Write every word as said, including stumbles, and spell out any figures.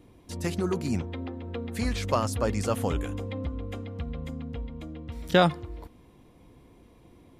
Technologien. Viel Spaß bei dieser Folge. Ja.